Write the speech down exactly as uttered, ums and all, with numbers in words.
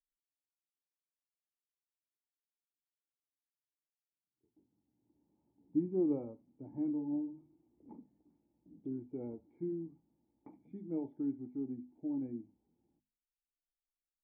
These are the, the handle arms. There's uh, two sheet metal screws, which are these point A